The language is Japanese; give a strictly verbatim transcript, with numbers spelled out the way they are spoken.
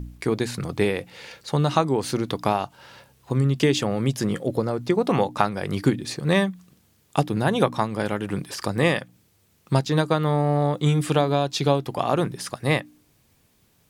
境ですので、そんなハグをするとかコミュニケーションを密に行うっていうことも考えにくいですよね。あと何が考えられるんですかね。街中のインフラが違うとかあるんですかね。